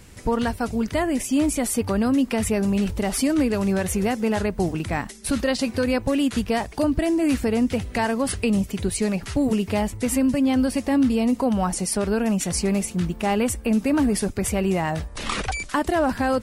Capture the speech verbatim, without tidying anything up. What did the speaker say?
por la Facultad de Ciencias Económicas y Administración de la Universidad de la República. Su trayectoria política comprende diferentes cargos en instituciones públicas, desempeñándose también como asesor de organizaciones sindicales en temas de su especialidad. Ha trabajado